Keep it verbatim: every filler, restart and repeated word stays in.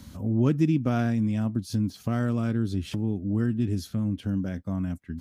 What did he buy in the Albertsons? Firelighters, a shovel. Where did his phone turn back on after